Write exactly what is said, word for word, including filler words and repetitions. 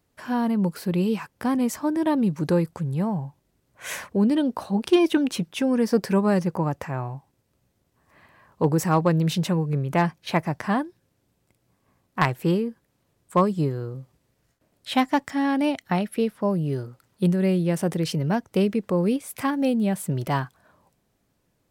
카한의 목소리에 약간의 서늘함이 묻어있군요. 오늘은 거기에 좀 집중을 해서 들어봐야 될 것 같아요. 오구사오 번님 신청곡입니다. 샤카칸, I feel for you. 샤카칸의 I feel for you. 이 노래에 이어서 들으신 음악 데이비드 보위 스타맨이었습니다.